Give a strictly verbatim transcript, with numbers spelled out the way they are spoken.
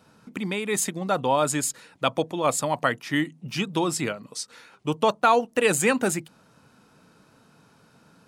Primeira e segunda doses da população a partir de doze anos. Do total, trezentas e